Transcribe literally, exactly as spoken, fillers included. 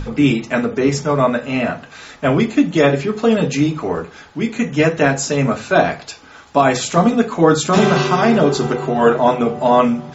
beat and the bass note on the and. Now we could get, if you're playing a G chord, we could get that same effect by strumming the chord, strumming the high notes of the chord on the on